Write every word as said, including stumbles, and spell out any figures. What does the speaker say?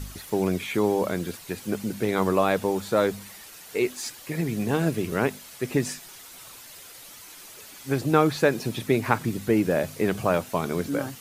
he's falling short and just, just being unreliable. So it's going to be nervy, right? Because there's no sense of just being happy to be there in a playoff final, is there? No.